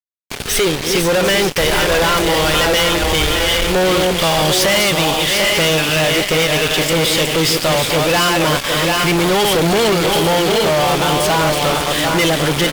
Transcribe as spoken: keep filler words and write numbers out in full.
Sì, sicuramente avevamo elementi molto seri per ritenere che ci fosse questo programma criminoso molto molto avanzato nella progettazione